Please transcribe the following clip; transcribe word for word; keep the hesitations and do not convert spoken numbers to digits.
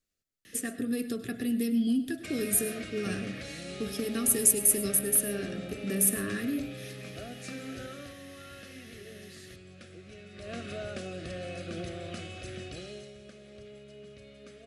Você aproveitou para aprender muita coisa lá. Porque, nossa, eu sei que você gosta dessa, dessa área.